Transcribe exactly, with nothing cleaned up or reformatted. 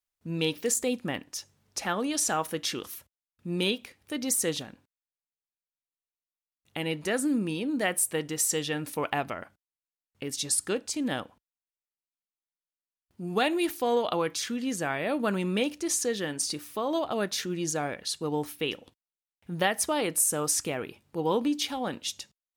Make the statement. Tell yourself the truth. Make the decision. And it doesn't mean that's the decision forever. It's just good to know. When we follow our true desire, when we make decisions to follow our true desires, we will fail. That's why it's so scary. We will be challenged.